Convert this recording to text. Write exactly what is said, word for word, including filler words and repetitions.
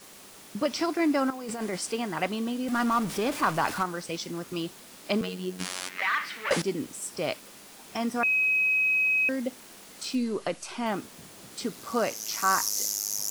But children don't always understand that. I mean, maybe my mom did have that conversation with me, and maybe that's what didn't stick. And so I started to attempt to put chat